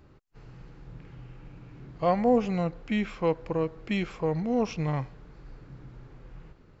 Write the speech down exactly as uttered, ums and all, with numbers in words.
а можно пифа про пифа можно